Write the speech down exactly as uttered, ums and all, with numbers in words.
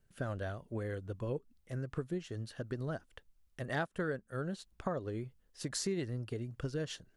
found out where the boat and the provisions had been left, and after an earnest parley, succeeded in getting possession.